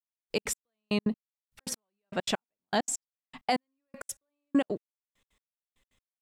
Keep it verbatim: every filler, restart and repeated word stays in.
explain, first of all, you have a shopping list, and then you explain